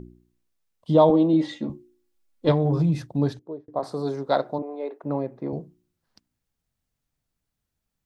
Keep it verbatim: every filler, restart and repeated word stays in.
que ao início é um risco, mas depois passas a jogar com dinheiro que não é teu.